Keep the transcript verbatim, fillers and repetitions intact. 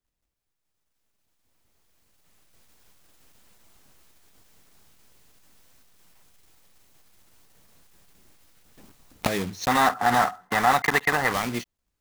طيب بس انا انا يعني انا كده كده هيبقى عندي